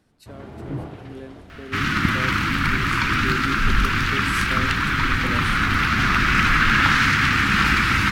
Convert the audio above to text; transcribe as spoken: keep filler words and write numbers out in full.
Church of England buried that is daily protected Saint Nicholas.